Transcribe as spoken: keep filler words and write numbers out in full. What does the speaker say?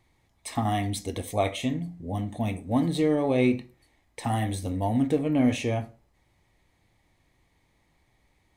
times the deflection, one point one zero eight, times the moment of inertia,